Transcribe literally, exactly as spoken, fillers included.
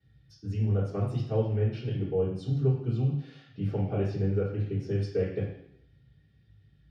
siebenhundertzwanzigtausend Menschen in Gebäuden Zuflucht gesucht, die vom Palästinenser Flüchtlingshilfswerk der